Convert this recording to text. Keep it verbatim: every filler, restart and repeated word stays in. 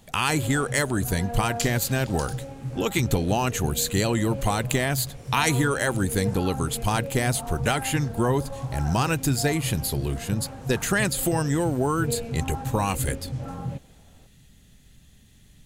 I Hear Everything Podcast Network. Looking to launch or scale your podcast? I Hear Everything delivers podcast production, growth, and monetization solutions that transform your words into profit.